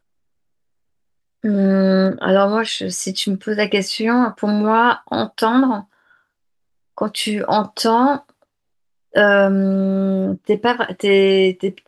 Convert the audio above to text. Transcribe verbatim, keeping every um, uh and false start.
Hum, alors moi, je- si tu me poses la question, pour moi, entendre, quand tu entends, euh, t'es pas, vra- t'es, t'es